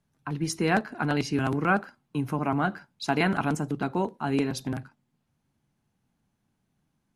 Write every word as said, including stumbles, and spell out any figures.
Albisteak, analisi laburrak, infogramak, sarean arrantzatutako adierazpenak.